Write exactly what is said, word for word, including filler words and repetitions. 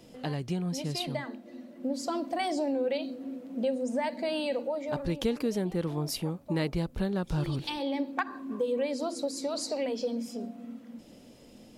à la dénonciation. Nous sommes très honorés de vous accueillir aujourd'hui. Après quelques interventions, Nadia prend la parole. L'impact des réseaux sociaux sur les jeunes filles.